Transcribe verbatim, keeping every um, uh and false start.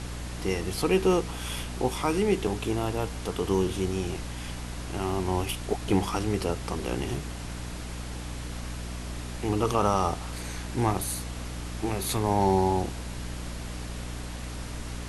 て、でそれと初めて沖縄で会ったと同時にあの飛行機も初めてだったんだよね。だからまあ、まあ、その